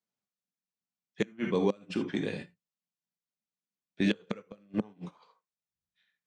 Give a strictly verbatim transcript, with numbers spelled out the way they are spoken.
फिर भी भगवान चुप ही रहे। फिर जब प्रपन्नम